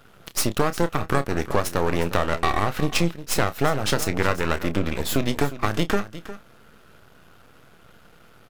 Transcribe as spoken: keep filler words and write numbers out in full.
Situată aproape de coasta orientală a Africii, se afla la șase grade latitudine sudică, adică